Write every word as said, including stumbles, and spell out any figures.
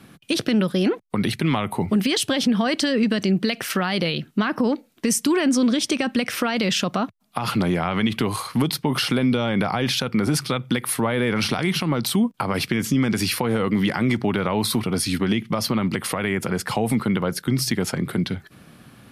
Ich bin Doreen. Und ich bin Marco. Und wir sprechen heute über den Black Friday. Marco, bist du denn so ein richtiger Black Friday-Shopper? Ach naja, wenn ich durch Würzburg schlender in der Altstadt und es ist gerade Black Friday, dann schlage ich schon mal zu. Aber ich bin jetzt niemand, der sich vorher irgendwie Angebote raussucht oder sich überlegt, was man am Black Friday jetzt alles kaufen könnte, weil es günstiger sein könnte.